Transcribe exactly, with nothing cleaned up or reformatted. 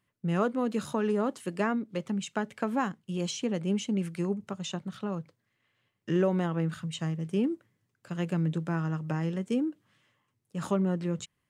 מאוד מאוד יכול להיות, וגם בית המשפט קבע, יש ילדים שנפגעו בפרשת נחלאות. לא מאה ארבעים וחמישה ילדים, כרגע מדובר על ארבעה ילדים, יכול מאוד להיות